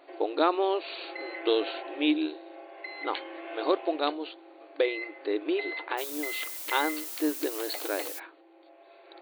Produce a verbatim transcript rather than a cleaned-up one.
Pongamos dos mil, no, mejor pongamos veinte mil años antes de nuestra era.